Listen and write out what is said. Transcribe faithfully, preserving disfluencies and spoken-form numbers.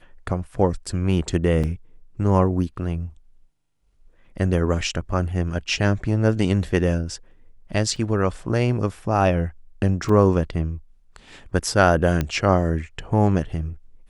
Come forth to me today, nor weakling. And there rushed upon him a champion of the infidels, as he were a flame of fire, and drove at him. But Sa'adan charged home at him,